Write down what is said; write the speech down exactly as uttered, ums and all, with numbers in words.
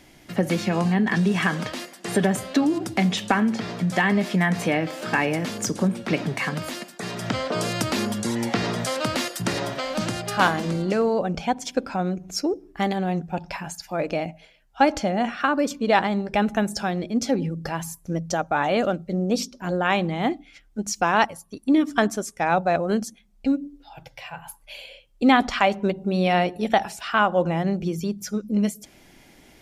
Versicherungen an die Hand, sodass du entspannt in deine finanziell freie Zukunft blicken kannst. Hallo und herzlich willkommen zu einer neuen Podcast-Folge. Heute habe ich wieder einen ganz, ganz tollen Interviewgast mit dabei und bin nicht alleine. Und zwar ist die Ina Franziska bei uns im Podcast. Ina teilt mit mir ihre Erfahrungen, wie sie zum Investieren